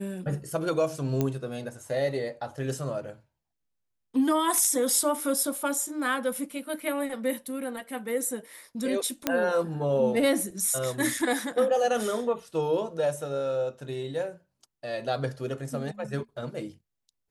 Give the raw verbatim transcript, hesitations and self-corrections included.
Mas sabe o que eu gosto muito também dessa série? É a trilha sonora. Nossa, eu sou, eu sou fascinada. Eu fiquei com aquela abertura na cabeça Eu durante, tipo, amo, meses. amo. Então, a galera não gostou dessa trilha, é, da abertura principalmente, mas eu amei.